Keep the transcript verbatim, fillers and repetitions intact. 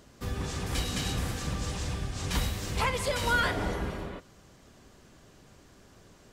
Penitent one!